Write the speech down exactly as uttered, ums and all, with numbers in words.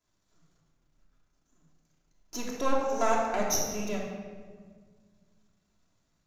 тик ток влад а четыре